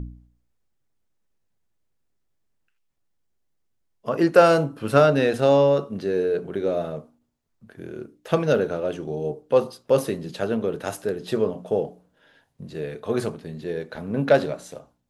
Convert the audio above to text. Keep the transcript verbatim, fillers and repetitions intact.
어, 일단 부산에서 이제 우리가 그 터미널에 가가지고 버스, 버스에 이제 자전거를 다섯 대를 집어넣고 이제 거기서부터 이제 강릉까지 갔어.